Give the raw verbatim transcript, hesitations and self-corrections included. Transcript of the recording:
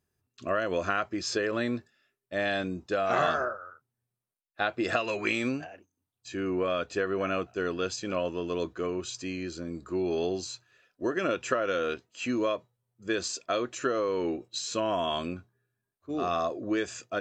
All right. Well, happy sailing and uh, happy Halloween to uh, to everyone out there listening, all the little ghosties and ghouls. We're going to try to cue up this outro song cool. uh, with a